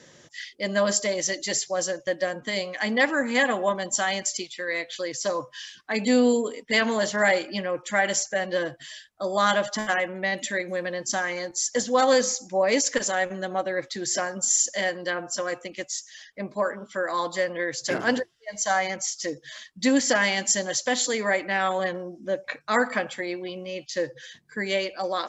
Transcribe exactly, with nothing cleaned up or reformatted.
in those days, it just wasn't the done thing. I never had a woman science teacher, actually. So I do, Pamela's right, you know, try to spend a, a lot of time mentoring women in science, as well as boys, because I'm the mother of two sons. And um, so I think it's important for all genders to understand science, to do science, and especially right now in the our country, we need to create a lot